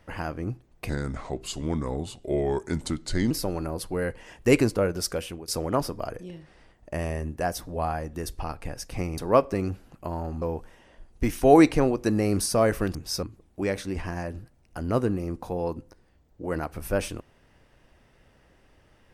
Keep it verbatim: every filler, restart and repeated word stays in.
having can help someone else or entertain someone else where they can start a discussion with someone else about it. Yeah. And that's why this podcast came. Interrupting. Um, so before we came up with the name Sorry for Some, we actually had another name called We're Not Professional.